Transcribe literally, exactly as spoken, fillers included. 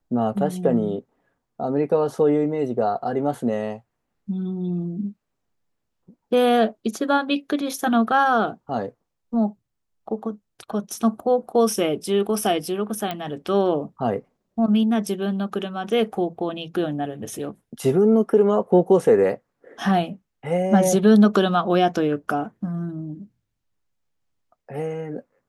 まあう確かん。にアメリカはそういうイメージがありますね。うん。で、一番びっくりしたのが、はい。もう、ここ、こっちの高校生、じゅうごさい、じゅうろくさいになると、はい。もうみんな自分の車で高校に行くようになるんですよ。自分の車、高校生で。はい。へまあ自え、分の車、親というか、うん。へえ、